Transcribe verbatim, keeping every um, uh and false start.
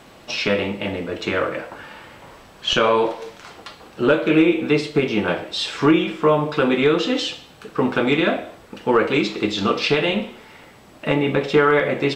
shedding any bacteria. So luckily this pigeon hive is free from chlamydiosis, from chlamydia, or at least it's not shedding any bacteria at this